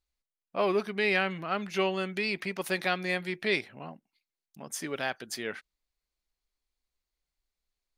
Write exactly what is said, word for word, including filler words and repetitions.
Oh, look at me. I'm I'm Joel Embiid. People think I'm the M V P. Well, let's see what happens here.